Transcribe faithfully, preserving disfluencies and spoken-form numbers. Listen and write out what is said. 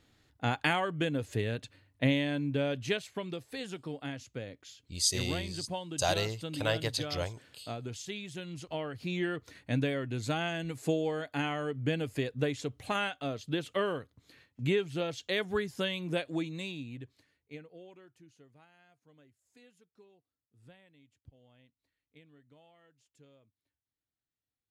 uh, our benefit. And uh, just from the physical aspects, he says, it rains upon the Daddy, just and can the I get unjust. a drink? Uh, the seasons are here, and they are designed for our benefit. They supply us. This earth gives us everything that we need in order to survive from a physical vantage point in regards to